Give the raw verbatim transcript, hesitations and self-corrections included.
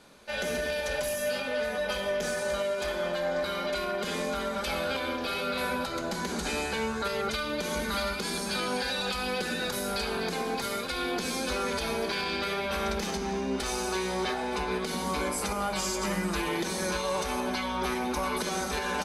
Let's not steer